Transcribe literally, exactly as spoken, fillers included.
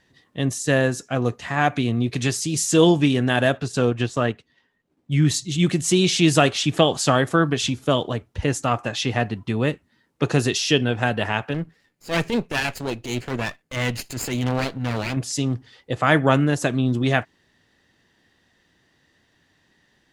and says, I looked happy. And you could just see Sylvie in that episode, just like you, you could see she's like, she felt sorry for her, but she felt like pissed off that she had to do it because it shouldn't have had to happen. So I think that's what gave her that edge to say, you know what? No, I'm seeing, if I run this, that means we have